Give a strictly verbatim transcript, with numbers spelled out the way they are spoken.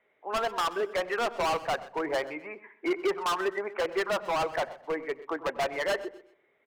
ਉਹਨਾਂ ਦੇ ਮਾਮਲੇ ਕੈਂਡੀਡੇਟ ਦਾ ਸਵਾਲ ਘੱਟ ਕੋਈ ਹੈ ਨਹੀਂ ਜੀ। ਇਸ ਮਾਮਲੇ 'ਚ ਵੀ ਕੈਂਡੀਡੇਟ ਦਾ ਸਵਾਲ ਘੱਟ ਕੋਈ ਕੋਈ ਵੱਡਾ ਨਹੀਂ ਹੈਗਾ ਜੀ।